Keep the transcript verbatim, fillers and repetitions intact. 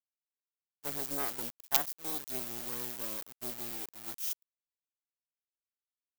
what has not been possible due to the way that Google uh,